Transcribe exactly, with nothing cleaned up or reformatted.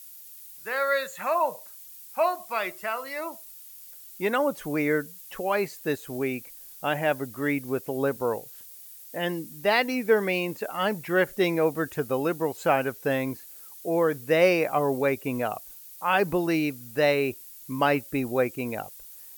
There is hope. Hope, I tell you. You know what's weird? Twice this week, I have agreed with the liberals. And that either means I'm drifting over to the liberal side of things, or they are waking up. I believe they might be waking up.